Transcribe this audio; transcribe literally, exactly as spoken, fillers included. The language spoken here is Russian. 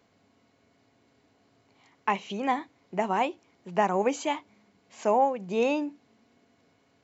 афина давай здоровайся со день